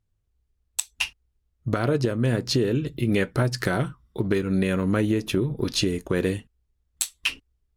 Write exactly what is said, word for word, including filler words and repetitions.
Baraja me acel i nge pac car obedo nino ma yecu ocung kwede.